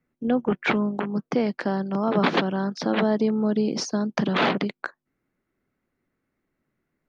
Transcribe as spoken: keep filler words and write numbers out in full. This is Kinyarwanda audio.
no gucunga umutekano w'Abafaransa bari muri Centrafrique